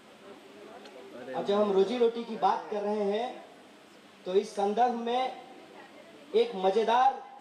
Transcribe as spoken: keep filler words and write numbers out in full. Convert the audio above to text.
और जब हम रोजी रोटी की बात कर रहे हैं तो इस संदर्भ में एक मजेदार